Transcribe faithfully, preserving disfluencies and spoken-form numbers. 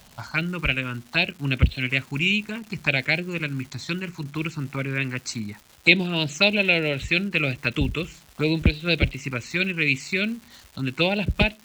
trabajando para levantar una personalidad jurídica que estará a cargo de la administración del futuro santuario de Angachilla. Hemos avanzado en la elaboración de los estatutos, luego un proceso de participación y revisión donde todas las partes